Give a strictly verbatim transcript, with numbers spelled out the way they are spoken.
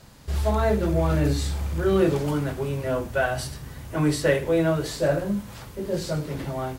Five to one is really the one that we know best. And we say, well, you know, the seven, it does something kind of like